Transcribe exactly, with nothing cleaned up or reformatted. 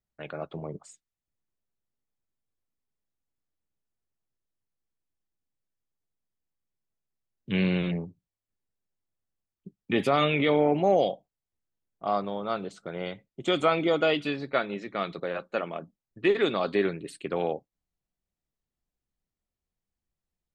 ないかなと思います。うん。で、残業も、あの、何ですかね。一応残業代いちじかん、にじかんとかやったら、まあ、出るのは出るんですけど、